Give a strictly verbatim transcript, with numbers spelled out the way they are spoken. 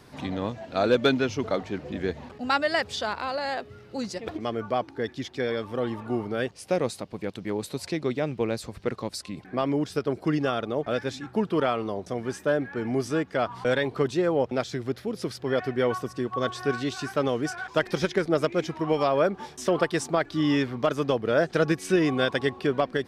No, ale będę szukał cierpliwie. Mamy lepsze, ale ujdzie. Mamy babkę, Kiszkę w roli głównej. Starosta powiatu białostockiego Jan Bolesław Perkowski. Mamy ucztę tą kulinarną, ale też i kulturalną. Są występy, muzyka, rękodzieło naszych wytwórców z powiatu białostockiego, ponad czterdzieści stanowisk. Tak troszeczkę na zapleczu próbowałem. Są takie smaki bardzo dobre, tradycyjne, tak jak babka